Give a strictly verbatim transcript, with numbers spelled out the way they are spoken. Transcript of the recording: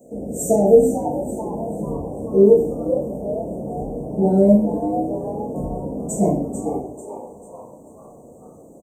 seven, eight, nine, ten.